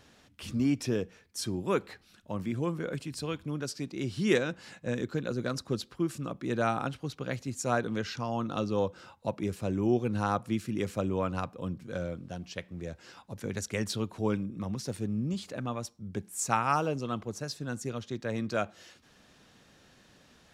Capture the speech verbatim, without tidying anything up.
Knete zurück. Und wie holen wir euch die zurück? Nun, das seht ihr hier. Äh, ihr könnt also ganz kurz prüfen, ob ihr da anspruchsberechtigt seid, und wir schauen also, ob ihr verloren habt, wie viel ihr verloren habt, und äh, dann checken wir, ob wir euch das Geld zurückholen. Man muss dafür nicht einmal was bezahlen, sondern Prozessfinanzierer steht dahinter.